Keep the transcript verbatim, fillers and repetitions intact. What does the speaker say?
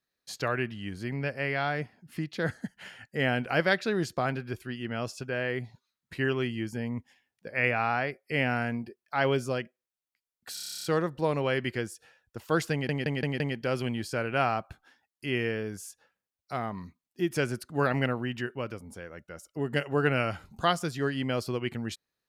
started using the A I feature. And I've actually responded to three emails today purely using the A I. And I was like sort of blown away because the first thing it, it does when you set it up is um, it says it's where I'm going to read your, well, it doesn't say it like this. We're going we're going to process your email so that we can